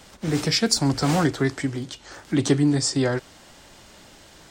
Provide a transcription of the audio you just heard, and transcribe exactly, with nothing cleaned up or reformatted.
Les cachettes sont notamment les toilettes publiques, les cabines d'essayage.